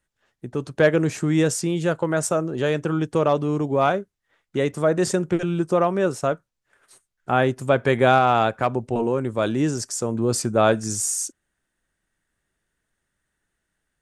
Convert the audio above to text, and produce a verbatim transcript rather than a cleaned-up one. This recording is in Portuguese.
Então tu pega no Chuí assim, já começa, já entra no litoral do Uruguai, e aí tu vai descendo pelo litoral mesmo, sabe? Aí tu vai pegar Cabo Polônio e Valizas, que são duas cidades